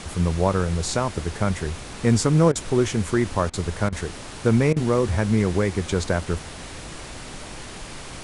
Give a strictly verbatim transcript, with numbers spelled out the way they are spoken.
from the water in the south of the country, in some noise pollution-free parts of the country. The main road had me awake at just after